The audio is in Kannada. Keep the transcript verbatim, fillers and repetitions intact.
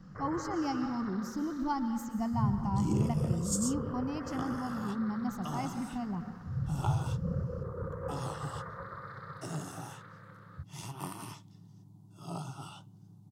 ಕೌಶಲ್ಯ ಇರೋರು ಸುಲಭವಾಗಿ ಸಿಗಲ್ಲ ಅಂತ ಹೇಳಕ್ಕೆ ನೀವು ಕೊನೆ ಕ್ಷಣದವರೆಗೂ ನನ್ನ ಸತಾಯಿಸ್ಬಿಟ್ರಲ್ಲ.